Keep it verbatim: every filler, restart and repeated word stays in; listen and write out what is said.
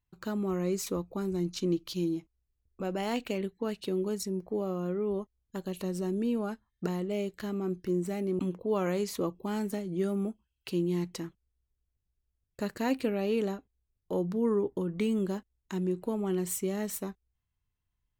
makamu wa rais wa kwanza nchini Kenya. Baba yake alikuwa kiongozi mkuu wa Waluo, akatazamiwa baadaye kama mpinzani mkuu wa rais wa kwanza Jomo Kenyatta. Kaka yake Raila, Oburu Odinga, amekuwa mwanasiasa